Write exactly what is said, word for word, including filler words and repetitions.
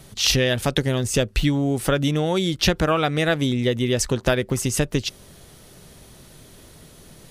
c'è il fatto che non sia più fra di noi, c'è però la meraviglia di riascoltare questi sette